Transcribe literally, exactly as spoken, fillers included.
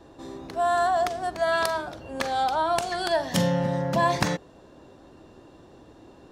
Blah, blah, blah.